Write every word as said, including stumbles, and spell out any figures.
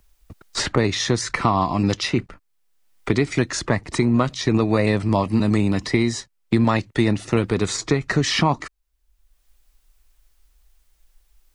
spacious car on the cheap. But if you're expecting much in the way of modern amenities, you might be in for a bit of sticker shock.